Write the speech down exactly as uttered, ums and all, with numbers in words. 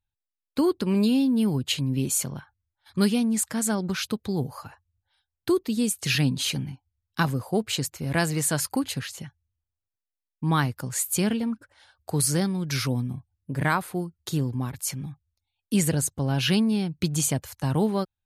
Тут мне не очень весело. Но я не сказал бы, что плохо. Тут есть женщины, а в их обществе разве соскучишься? Майкл Стерлинг кузену Джону, графу Килмартину. Из расположения пятьдесят второго